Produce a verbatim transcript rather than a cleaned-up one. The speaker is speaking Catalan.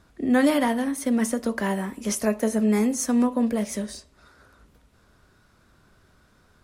No li agrada ser massa tocada i els tractes amb nens són molt complexos.